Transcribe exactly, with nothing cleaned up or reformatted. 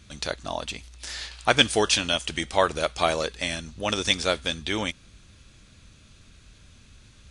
technology. I've been fortunate enough to be part of that pilot, and one of the things I've been doing